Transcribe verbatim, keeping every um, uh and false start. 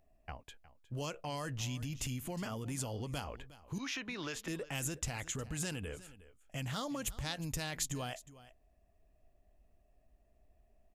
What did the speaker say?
What are G D T formalities all about? Who should be listed as a tax representative? And how much patent tax do I